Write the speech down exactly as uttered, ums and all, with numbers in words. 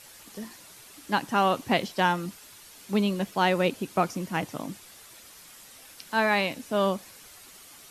Noctowl Patch Jam winning the flyweight kickboxing title. All right, so